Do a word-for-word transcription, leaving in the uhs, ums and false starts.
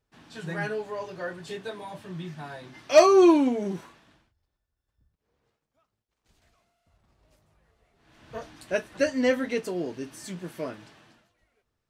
Just then ran over all the garbage. Hit them all from behind. Oh! That that never gets old. It's super fun.